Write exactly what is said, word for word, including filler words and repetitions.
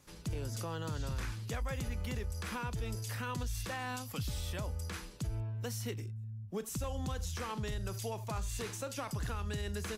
Hey, what's going on, on? Y'all ready to get it poppin', comma style? For sure. Let's hit it. With so much drama in the four five six, I drop a comma in this